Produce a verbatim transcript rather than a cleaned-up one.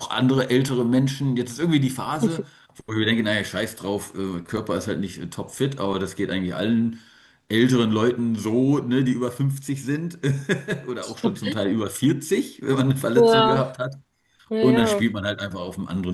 auch andere ältere Menschen. Jetzt ist irgendwie die Phase, wo ich denke, naja, scheiß drauf, äh, Körper ist halt nicht äh, topfit, aber das geht eigentlich allen älteren Leuten so, ne, die über fünfzig sind oder auch schon zum Teil über vierzig, wenn man eine Verletzung Ja, gehabt hat. Und dann ja. spielt man halt einfach auf einem anderen